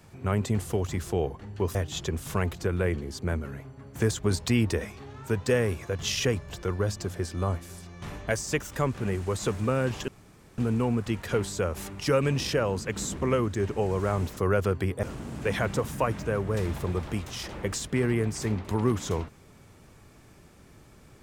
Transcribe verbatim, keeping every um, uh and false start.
nineteen forty-four will be etched in Frank Delaney's memory. This was D-Day, the day that shaped the rest of his life. As Sixth Company were submerged in the Normandy coast surf, German shells exploded all around. Forever be ever. They had to fight their way from the beach, experiencing brutal